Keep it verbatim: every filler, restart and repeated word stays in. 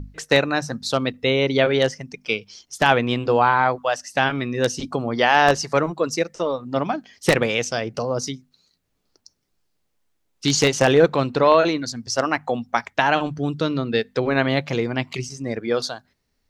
externa se empezó a meter, ya veías gente que estaba vendiendo aguas, que estaban vendiendo así como ya si fuera un concierto normal, cerveza y todo así. Sí, se salió de control y nos empezaron a compactar a un punto en donde tuve una amiga que le dio una crisis nerviosa.